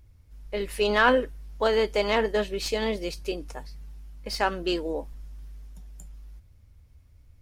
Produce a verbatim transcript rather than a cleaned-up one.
El final puede tener dos visiones distintas, es ambiguo.